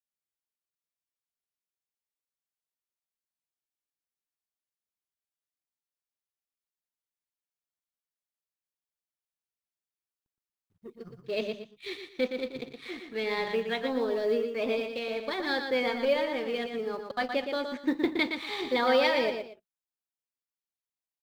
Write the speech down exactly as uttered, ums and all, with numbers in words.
Ok. Me da risa como lo dices, es que bueno, te dan vida de vida, sino cualquier cosa. La voy a ver.